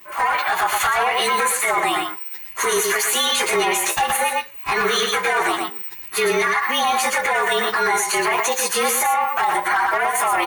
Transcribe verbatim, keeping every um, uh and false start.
Report of a fire in this building. Please proceed to the nearest exit and leave the building. Do not re-enter the building unless directed to do so by the proper authority.